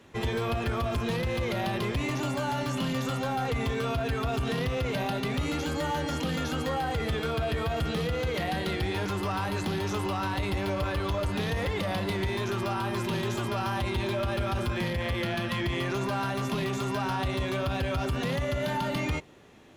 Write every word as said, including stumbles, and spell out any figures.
Не говорю о зле, я не вижу зла, не слышу зла. И не говорю о зле, я не вижу зла, не слышу зла. И не говорю о зле, я не вижу зла, не слышу зла. И не говорю о зле, я не вижу зла, не слышу зла. И не говорю о зле, я не вижу зла, не слышу зла. И не говорю о зле.